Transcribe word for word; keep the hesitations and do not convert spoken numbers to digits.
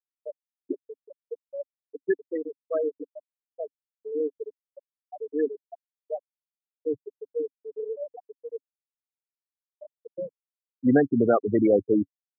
participated players in that really you mentioned about the video piece